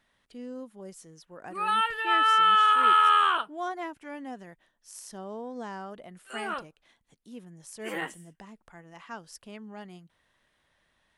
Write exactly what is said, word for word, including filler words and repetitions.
Two voices were uttering Brother! piercing shrieks, one after another, so loud and frantic that even the servants yes. in the back part of the house came running.